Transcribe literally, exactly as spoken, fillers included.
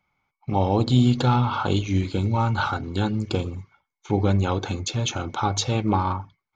我依家喺愉景灣蘅欣徑，附近有停車場泊車嗎